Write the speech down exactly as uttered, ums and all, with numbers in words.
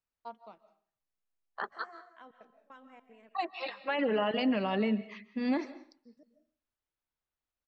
ทอดก่อนถ้าเอาแบบวางแผนเนี่ยก็ไม่ต้องแบบไม่หนูล้อเล่นหนูล้อเล่นอืม